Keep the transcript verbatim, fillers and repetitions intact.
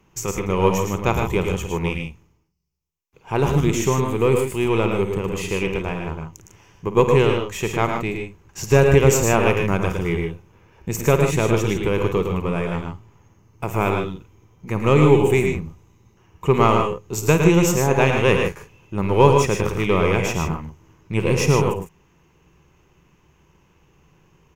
סרטים לראש ומתח אותי על חשבוני. הלכנו לישון ולא הפריעו לנו יותר בשארית הלילה. בבוקר, כשקמתי, שדה התירס היה ריק מהדחליל. נזכרתי שאבא שלי פירק אותו אתמול בלילה. אבל גם לא היו עורבים. כלומר, שדה התירס היה עדיין ריק, למרות שהדחליל לא היה שם. נראה שעורב.